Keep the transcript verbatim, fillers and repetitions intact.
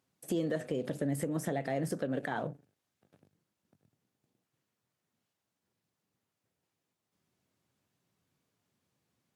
tiendas que pertenecemos a la cadena de supermercado.